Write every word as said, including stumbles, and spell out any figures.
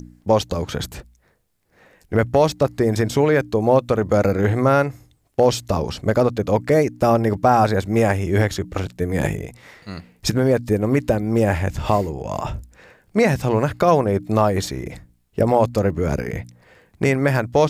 postauksesta. Niin me postattiin siinä suljettuun moottoripyöräryhmään postaus. Me katsottiin, että okei, tää on niinku pääasiassa miehiä, yhdeksänkymmentä prosenttia miehiä. Mm. Sitten me miettii, no mitä miehet haluaa. Miehet haluaa nähdä kauniita naisia ja moottoripyöriä. Niin mehän